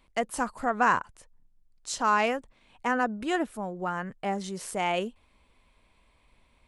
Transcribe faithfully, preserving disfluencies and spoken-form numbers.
It's a cravat. Child, and a beautiful one, as you say.